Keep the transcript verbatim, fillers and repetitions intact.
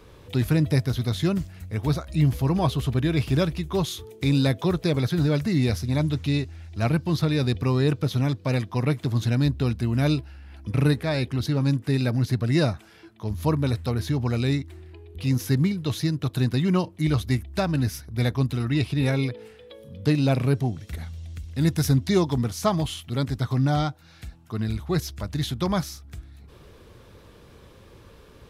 Frente a esta situación, el juez informó a sus superiores jerárquicos en la Corte de Apelaciones de Valdivia, señalando que la responsabilidad de proveer personal para el correcto funcionamiento del tribunal recae exclusivamente en la municipalidad, conforme a lo establecido por la ley quince mil doscientos treinta y uno y los dictámenes de la Contraloría General de la República. En este sentido, conversamos durante esta jornada con el juez Patricio Tomás,